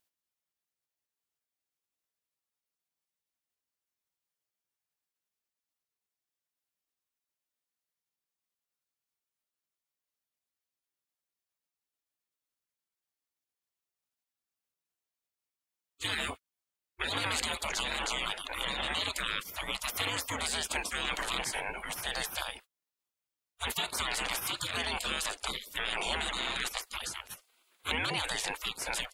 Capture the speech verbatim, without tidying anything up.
Medical challenging and medical authority, the Centers for Disease Control and Prevention, or C D C. Infections are the second leading cause of death among hemodialysis patients, and many of these infections are